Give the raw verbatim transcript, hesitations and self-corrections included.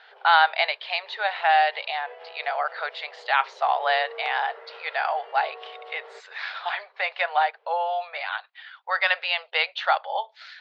Um, and it came to a head, and, you know, our coaching staff saw it, and, you know, like, it's, I'm thinking, like, oh, man, we're going to be in big trouble.